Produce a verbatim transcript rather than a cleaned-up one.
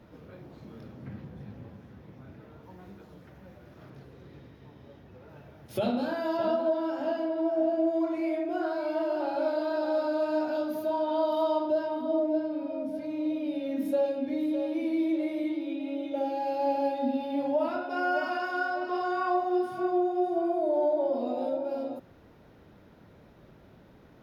فما وهنوا لما أصابهم في سبيل الله وما ضعفوا